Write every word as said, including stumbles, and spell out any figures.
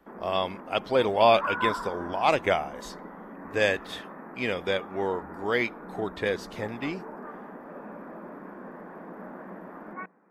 Um, I played a lot against a lot of guys that, you know, that were great Cortez Kennedy.